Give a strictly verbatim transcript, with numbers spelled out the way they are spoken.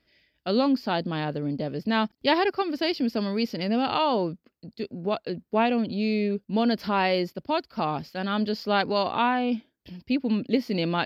alongside my other endeavors. Now, yeah, I had a conversation with someone recently and they were like, oh, do, what, why don't you monetize the podcast? And I'm just like, well, I... people listening might